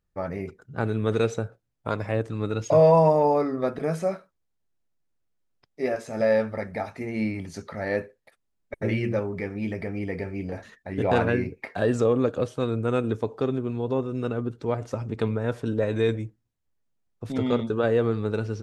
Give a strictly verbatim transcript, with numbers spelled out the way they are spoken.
عن ايه؟ عن المدرسة، عن حياة المدرسة. اه، المدرسة. يا سلام، رجعتني لذكريات فريدة وجميلة جميلة جميلة، ايوه انا عايز عليك. عايز اقول لك اصلا ان انا اللي فكرني بالموضوع ده ان انا قابلت واحد صاحبي كان معايا في الاعدادي، فافتكرت امم بقى ايام المدرسة.